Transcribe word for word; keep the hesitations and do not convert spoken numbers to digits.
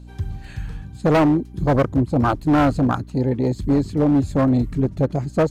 سلام خبركم سمعتنا سمعتي راديو اس بي اس لومي سوني كلتا تحساس